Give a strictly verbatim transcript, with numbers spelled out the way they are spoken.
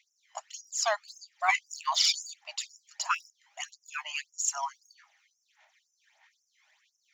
A big circular bright metal sheet between the top and the body of the cylinder.